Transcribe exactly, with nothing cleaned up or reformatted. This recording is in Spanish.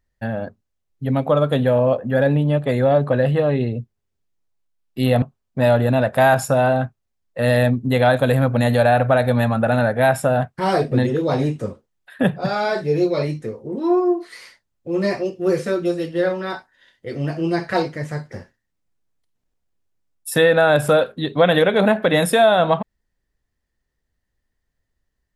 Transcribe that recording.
Eh, yo me acuerdo que yo, yo era el niño que iba al colegio y, y em, me devolvían a la casa, eh, llegaba al colegio y me ponía a llorar para que me mandaran a la casa. Ay, En pues yo el- era igualito. Ah, yo era igualito. Uf, una, un- un- eso, yo, yo era una, eh, una, una calca exacta. sí, no, eso, y- bueno, yo creo que es una experiencia más